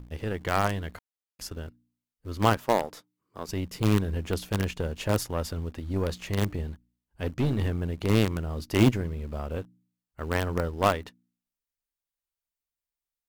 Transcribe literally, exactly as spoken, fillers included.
I hit a guy in a car accident. It was my fault. I was eighteen and had just finished a chess lesson with the U S champion. I had beaten him in a game and I was daydreaming about it. I ran a red light.